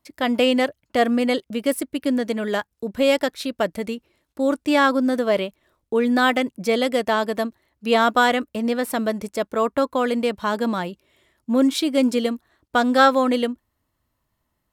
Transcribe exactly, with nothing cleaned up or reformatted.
container terminal വികസിപ്പിക്കുന്നതിനുള്ള ഉഭയകക്ഷി പദ്ധതി പൂർത്തിയാകുന്നതുവരെ ഉൾനാടൻ ജലഗതാഗതം, വ്യാപാരം എന്നിവ സംബന്ധിച്ച പ്രോട്ടോക്കോളിന്റെ ഭാഗമായി മുൻഷിഗഞ്ചിലും പങ്കാവോണിലും